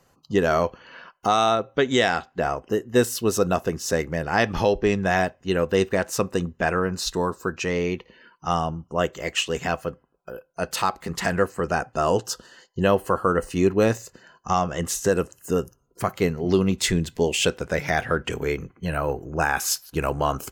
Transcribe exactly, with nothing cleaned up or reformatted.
you know. Uh, but yeah, no, th- this was a nothing segment. I'm hoping that, you know, they've got something better in store for Jade. Um, like actually have a, a, a top contender for that belt, you know, for her to feud with, um, instead of the fucking Looney Tunes bullshit that they had her doing, you know, last, you know, month